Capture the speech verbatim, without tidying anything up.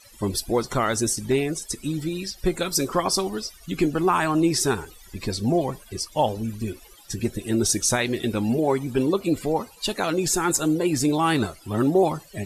From sports cars and sedans to E Vs, pickups, and crossovers, you can rely on Nissan because more is all we do. To get the endless excitement and the more you've been looking for, check out Nissan's amazing lineup. Learn more at